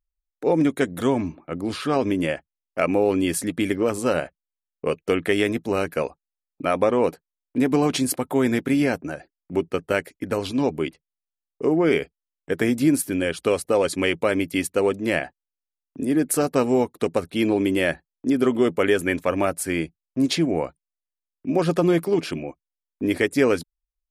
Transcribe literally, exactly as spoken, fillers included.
Помню, как гром оглушал меня, а молнии слепили глаза. Вот только я не плакал. Наоборот, мне было очень спокойно и приятно, будто так и должно быть. Увы, это единственное, что осталось в моей памяти из того дня. Ни лица того, кто подкинул меня, ни другой полезной информации, ничего. Может, оно и к лучшему. Не хотелось